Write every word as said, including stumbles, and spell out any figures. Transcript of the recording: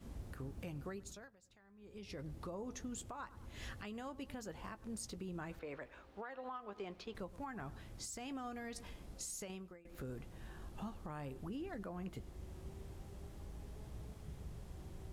and great service, Terra Media is your go-to spot. I know because it happens to be my favorite, right along with Antico Forno. Same owners, same great food. All right, we are going to